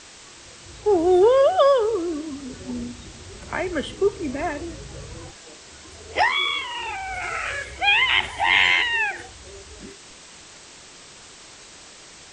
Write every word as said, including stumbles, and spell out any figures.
Ooh, I'm a spooky man.